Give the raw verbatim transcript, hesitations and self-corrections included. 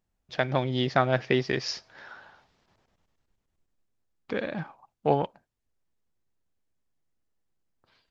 传统意义上的 thesis。对，我